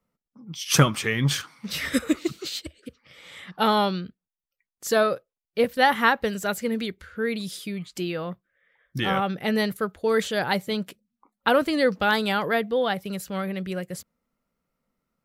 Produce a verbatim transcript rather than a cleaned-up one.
Chump change. um, so if that happens, that's going to be a pretty huge deal. Yeah. Um, and then for Porsche, I think I don't think they're buying out Red Bull. I think it's more going to be like a